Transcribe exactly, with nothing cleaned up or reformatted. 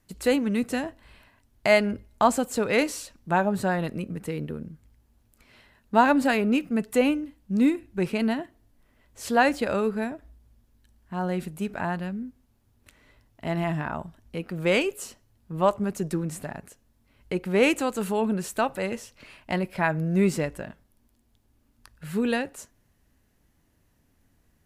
twee minuten. En als dat zo is, waarom zou je het niet meteen doen? Waarom zou je niet meteen nu beginnen? Sluit je ogen, haal even diep adem en herhaal. Ik weet wat me te doen staat. Ik weet wat de volgende stap is en ik ga hem nu zetten. Voel het.